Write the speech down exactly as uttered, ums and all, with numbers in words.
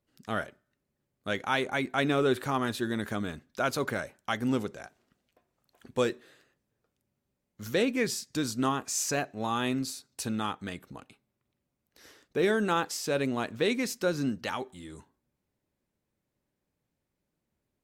All right. Like, I, I, I know those comments are going to come in. That's okay. I can live with that. But Vegas does not set lines to not make money. They are not setting line. Vegas doesn't doubt you.